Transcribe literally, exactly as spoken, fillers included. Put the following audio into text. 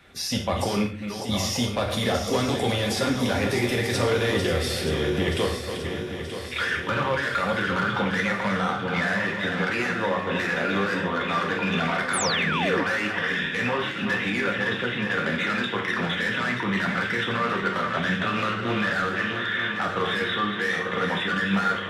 Zipa con y Zipaquirá, ¿cuándo comienzan y la gente que tiene que saber de ellas, eh, director? Bueno, Jorge, acabamos de firmar el convenio con la unidad de gestión de riesgo bajo el liderazgo del gobernador de Cundinamarca, Jorge Emilio Rey. Hemos decidido hacer estas intervenciones porque, como ustedes saben, Cundinamarca es uno de los departamentos más vulnerables a procesos de remoción en mar